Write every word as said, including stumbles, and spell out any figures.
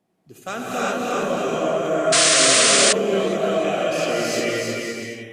The Phantom